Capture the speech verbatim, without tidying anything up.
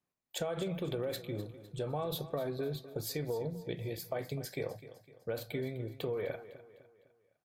Charging to the rescue, Jamal surprises Percival with his fighting skill, rescuing Victoria.